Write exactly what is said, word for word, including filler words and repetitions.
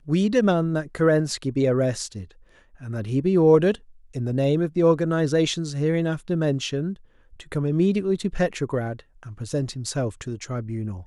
We demand that Kerensky be arrested and that he be ordered, in the name of the organizations hereinafter mentioned, to come immediately to Petrograd and present himself to the tribunal.